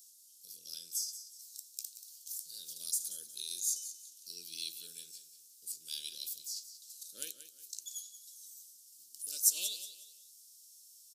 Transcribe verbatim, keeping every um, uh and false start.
of Alliance. And the last card is Olivier Vernon with the Miami Dolphins. All right. That's all.